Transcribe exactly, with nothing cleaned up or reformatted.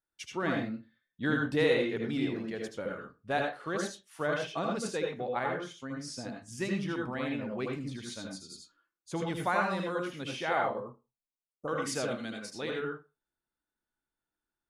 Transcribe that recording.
spring, your day immediately gets better. That crisp, fresh, unmistakable Irish Spring scent zings your brain and awakens your senses. So when you finally emerge from the shower, thirty-seven minutes later,